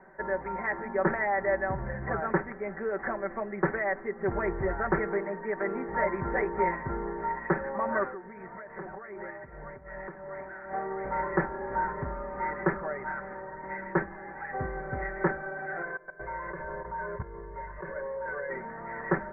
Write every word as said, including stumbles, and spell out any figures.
To be happy you're mad at them, cause I'm seeing good coming from these bad situations. I'm giving and giving, he said he's taking. My Mercury's retrograding. It's crazy.